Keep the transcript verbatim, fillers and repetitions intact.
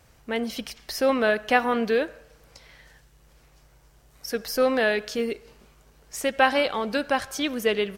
Magnifique psaume quarante-deux. Ce psaume qui est séparé en deux parties, vous allez le